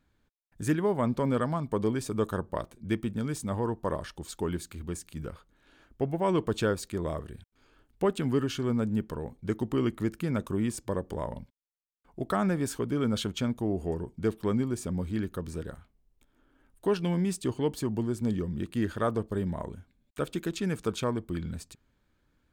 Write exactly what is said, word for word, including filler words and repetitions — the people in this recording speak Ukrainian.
Зі Львова Антон і Роман подалися до Карпат, де піднялись на гору Парашку в Сколівських Бескідах. Побували у Почаївській лаврі. Потім вирушили на Дніпро, де купили квитки на круїз з пароплавом. У Каневі сходили на Шевченкову гору, де вклонилися могилі Кобзаря. В кожному місті у хлопців були знайомі, які їх радо приймали. Та втікачі не втрачали пильності.